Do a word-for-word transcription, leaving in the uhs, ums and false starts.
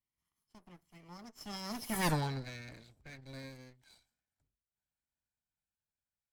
Something a few more. Let's, uh, let's get rid of one of these. Big legs.